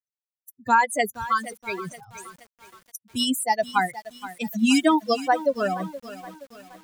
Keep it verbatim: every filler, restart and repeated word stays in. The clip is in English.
God says, God consecrate yourself. Be set apart. If you don't look like the world,